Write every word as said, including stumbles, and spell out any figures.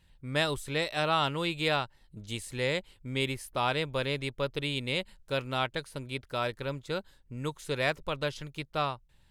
में उसलै हैरान होई गेआ जिसलै मेरी सतारें ब'रें दी भतरीऽ ने कर्नाटक संगीत कार्यक्रम च नुक्स-रैह्‌त प्रदर्शन कीता।